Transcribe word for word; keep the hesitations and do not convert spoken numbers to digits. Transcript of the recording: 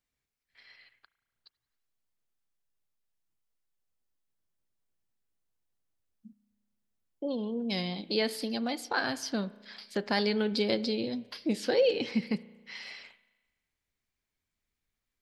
Sim, é. E assim é mais fácil. Você tá ali no dia a dia. Isso aí.